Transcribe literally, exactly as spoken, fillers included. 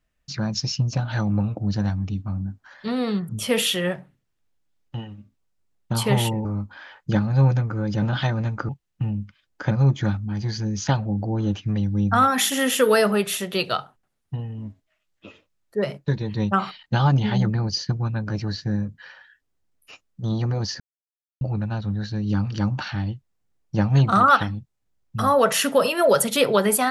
喜欢吃新疆还有蒙古这两个地方的。嗯，嗯确实嗯，然确实，后羊肉那个羊还有那个嗯啃肉卷嘛，就是下火锅也挺美味的。啊，是是是，我也会吃这个。嗯，对，对对对。然后然后你还有没嗯，有吃过那个就是你有没有吃过的那种就是羊羊排，羊肋骨啊排？啊，嗯我吃过，因为我在这我在加拿